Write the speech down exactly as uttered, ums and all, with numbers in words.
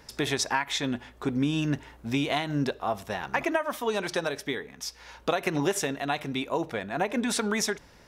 Suspicious action could mean the end of them. I can never fully understand that experience, but I can listen and I can be open and I can do some research.